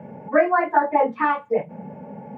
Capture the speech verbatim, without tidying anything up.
Ring lights are fantastic.